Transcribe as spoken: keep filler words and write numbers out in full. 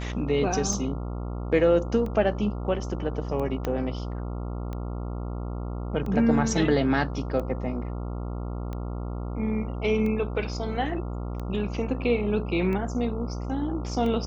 De hecho, wow. Sí. Pero tú, para ti, ¿cuál es tu plato favorito de México? ¿O el plato mm, más emblemático que tenga? En lo personal, siento que lo que más me gusta son los